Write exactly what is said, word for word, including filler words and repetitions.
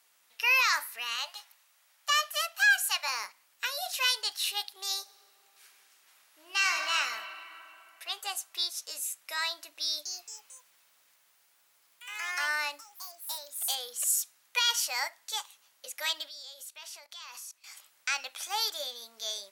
Girlfriend? That's impossible. Are you trying to trick me? No, no. Princess Peach is going to be on a special guest. Is going to be a special guest on the Playdating game.